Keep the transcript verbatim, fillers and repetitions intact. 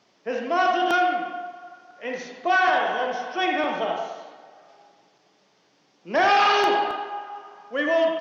His martyrdom inspires and strengthens us. Now we will